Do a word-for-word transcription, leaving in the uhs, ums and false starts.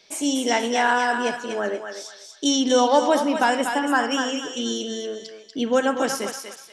Sí, la línea diecinueve. Y luego, pues mi padre está en Madrid y, y bueno, pues es,